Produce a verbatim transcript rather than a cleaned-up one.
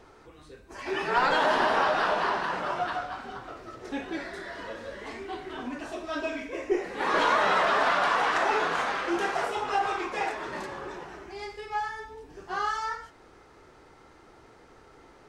conocer. ¿Me estás soplando el bistec? ¿Tú te estás soplando el bistec? Esto, Iván. Ah.